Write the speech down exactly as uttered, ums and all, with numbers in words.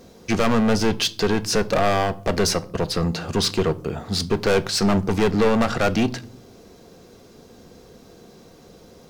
Užíváme mezi čtyřicet a padesát procent ruské ropy. Zbytek se nám povedlo nachradit.